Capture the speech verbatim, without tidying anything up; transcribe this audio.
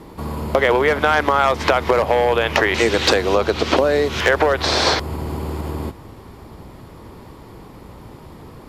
Okay, well we have nine miles, stuck with a hold entry. You can take a look at the plate. Airports.